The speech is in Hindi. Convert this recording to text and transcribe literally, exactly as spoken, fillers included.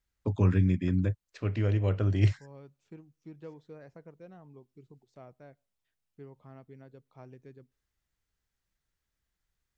वो कोल्ड ड्रिंक नहीं दी इनने, छोटी वाली बोतल दी। बहुत फिर फिर जब उसका ऐसा करते हैं ना हम लोग, फिर उसको गुस्सा आता है। फिर वो खाना पीना जब खा लेते हैं, जब